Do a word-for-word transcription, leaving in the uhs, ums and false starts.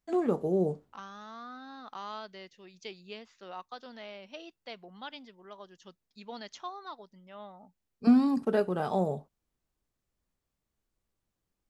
해놓으려고. 아, 아, 네, 저 이제 이해했어요. 아까 전에 회의 때 뭔 말인지 몰라가지고 저 이번에 처음 하거든요. 음, 그래, 그래. 어.